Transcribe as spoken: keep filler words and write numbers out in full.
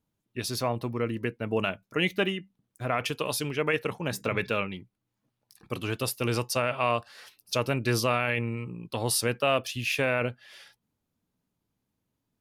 jestli se vám to bude líbit nebo ne. Pro některý hráče to asi může být trochu nestravitelný, protože ta stylizace a třeba ten design toho světa, příšer,